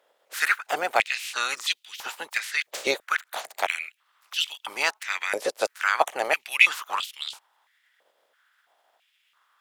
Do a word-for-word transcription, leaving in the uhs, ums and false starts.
صرف اَمے وجہ سۭتۍ زِ بہٕ چھُس نہٕ ژےٚ سۭتۍ ٹھیٖک پٲٹھۍ کَتھ کران چھُس بہٕ اُمید تھاوان زِ ژٕ تراوکھ نہٕ مےٚ بوڈِنٛگ سکوٗلَس منٛز.